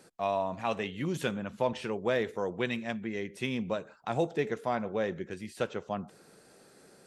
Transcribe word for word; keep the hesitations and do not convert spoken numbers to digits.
um, how they use him in a functional way for a winning N B A team. But I hope they could find a way because he's such a fun